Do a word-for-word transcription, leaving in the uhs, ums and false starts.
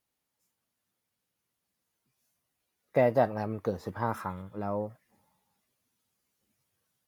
แกจัดงานวันเกิดสิบห้าครั้งแล้ว